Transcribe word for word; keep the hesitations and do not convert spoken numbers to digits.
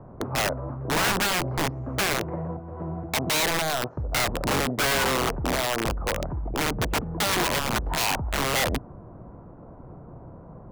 part. We're going to sink about an ounce of Midori melon liqueur. You're going to put your thumb over the top and let